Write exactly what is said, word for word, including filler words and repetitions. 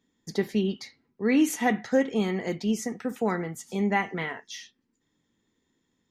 defeat, Reese had put in a decent performance in that match.